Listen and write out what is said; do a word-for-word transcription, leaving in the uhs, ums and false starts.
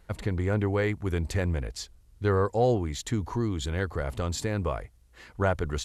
can be underway within ten minutes. There are always two crews and aircraft on standby. Rapid response